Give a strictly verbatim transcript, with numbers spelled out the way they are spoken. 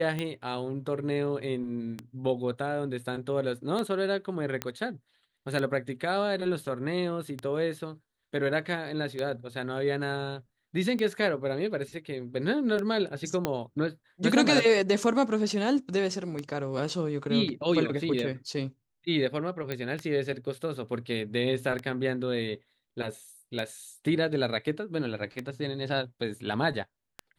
viaje a un torneo en Bogotá donde están todas las... No, solo era como de recochar. O sea, lo practicaba, eran los torneos y todo eso, pero era acá en la ciudad, o sea, no había nada... Dicen que es caro, pero a mí me parece que pues, no es normal, así como no es, no Yo es creo tan que barato. de, de forma profesional debe ser muy caro, eso yo creo que Sí, fue lo obvio, que sí, escuché, sí. y de forma profesional sí debe ser costoso porque debe estar cambiando de las, las tiras de las raquetas. Bueno, las raquetas tienen esa, pues la malla.